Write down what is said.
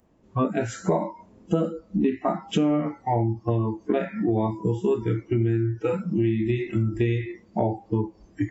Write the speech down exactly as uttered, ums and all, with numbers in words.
Her escorted departure from her flat was also documented within a day of her